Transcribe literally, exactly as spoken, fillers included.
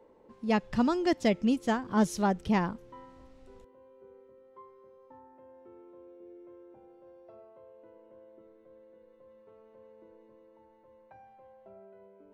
या खमंग चटणीचा आस्वाद घ्या.